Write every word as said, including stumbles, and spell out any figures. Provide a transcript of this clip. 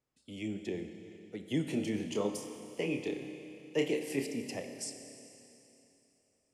You do, but you can do the jobs they do. They get fifty takes.